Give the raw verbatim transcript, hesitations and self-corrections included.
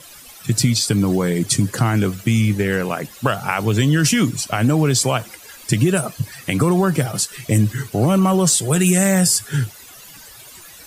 to teach them the way to kind of be there like, bruh, I was in your shoes. I know what it's like to get up and go to workouts and run my little sweaty ass